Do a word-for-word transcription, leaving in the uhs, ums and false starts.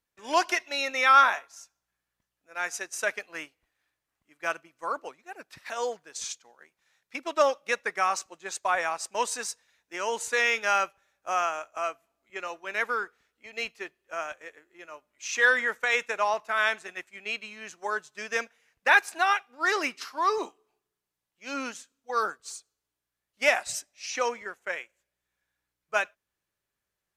look at me in the eyes. And then I said, secondly, you've got to be verbal. You've got to tell this story. People don't get the gospel just by osmosis. The old saying of, uh, of you know, whenever you need to, uh, you know, share your faith at all times, and if you need to use words, do them. That's not really true. Use words. Yes, show your faith. But